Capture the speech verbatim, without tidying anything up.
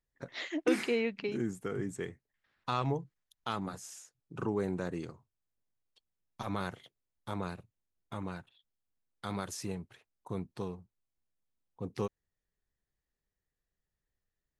Ok, ok. Listo, dice. Amo, amas. Rubén Darío. Amar, amar, amar, amar siempre, con todo, con todo.